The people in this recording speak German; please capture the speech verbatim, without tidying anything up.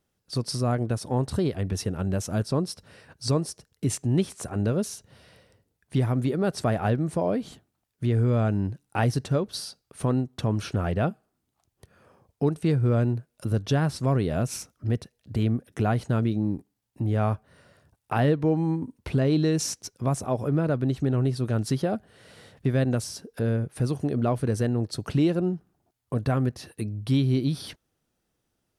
sozusagen das Entree ein bisschen anders als sonst. Sonst ist nichts anderes. Wir haben wie immer zwei Alben für euch. Wir hören Isotopes von Tom Schneider und wir hören The Jazz Warriors mit dem gleichnamigen, ja, Album, Playlist, was auch immer. Da bin ich mir noch nicht so ganz sicher. Wir werden das äh, versuchen im Laufe der Sendung zu klären und damit gehe ich